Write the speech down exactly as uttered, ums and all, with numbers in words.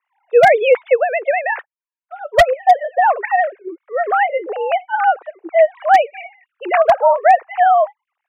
You are used to women doing that. Lisa just now reminded me of this place. You know, the whole Red Hill